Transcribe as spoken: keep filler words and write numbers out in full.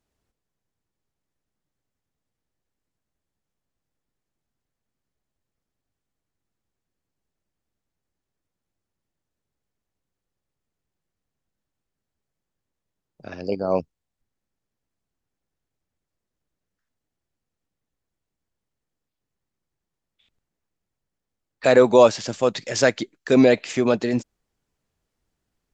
Ah, legal. Cara, eu gosto. Essa foto, essa aqui- câmera que filma trezentos